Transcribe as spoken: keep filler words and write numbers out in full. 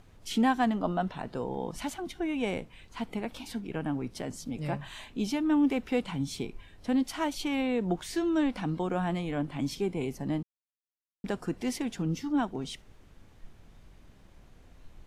지나가는 것만 봐도 사상 초유의 사태가 계속 일어나고 있지 않습니까? 네. 이재명 대표의 단식, 저는 사실 목숨을 담보로 하는 이런 단식에 대해서는 더 그 뜻을 존중하고 싶